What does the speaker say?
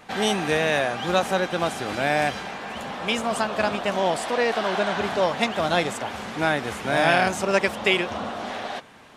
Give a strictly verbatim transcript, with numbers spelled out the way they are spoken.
いいんで振らされてますよね。水野さんから見てもストレートの腕の振りと変化はないですか？ないですね。それだけ振っている。